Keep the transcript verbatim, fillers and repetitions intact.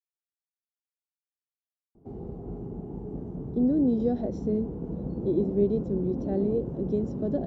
Indonesia has said it is ready to retaliate against further